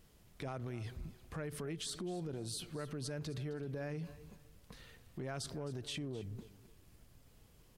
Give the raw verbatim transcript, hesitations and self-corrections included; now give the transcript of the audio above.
God, we pray for each school that is represented here today. We ask, Lord, that you would